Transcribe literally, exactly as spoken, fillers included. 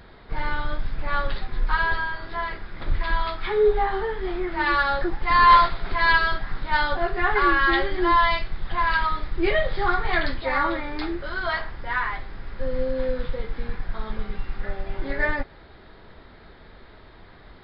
Cows, cows, I like cows. Hello there. Cows, cows, cows, cows. Oh, God, I you like cows. You didn't tell me I was drowning. Ooh, that's sad. Ooh, that dude's ominous. You're gonna.